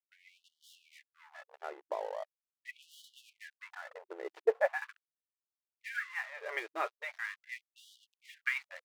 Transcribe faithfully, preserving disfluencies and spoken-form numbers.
How you follow up. Information. yeah, yeah, I mean, it's not secret. It's basic.